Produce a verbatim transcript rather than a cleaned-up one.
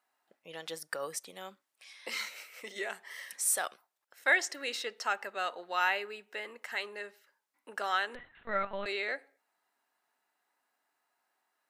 You don't just ghost, you know? Yeah. So, first we should talk about why we've been kind of gone for a whole year.